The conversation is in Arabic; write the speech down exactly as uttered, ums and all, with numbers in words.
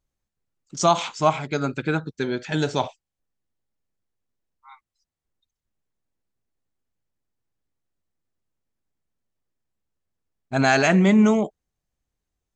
صح صح كده، انت كده كنت بتحل صح. انا قلقان منه.